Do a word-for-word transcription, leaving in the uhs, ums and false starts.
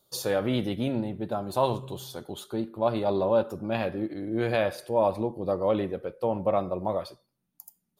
ja viidi kinnipidamisasutusse, kus kõik vahi alla võetud mehed ühes toas luku taga olid ja betoonpõrandal magasid.